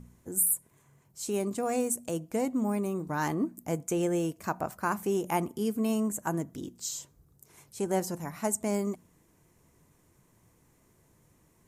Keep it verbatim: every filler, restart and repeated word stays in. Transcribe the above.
She enjoys a good morning run, a daily cup of coffee, and evenings on the beach. She lives with her husband